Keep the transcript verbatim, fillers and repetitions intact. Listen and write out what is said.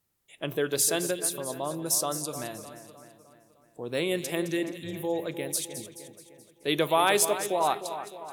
and their descendants from among the sons of men. For they intended evil against me. They devised a plot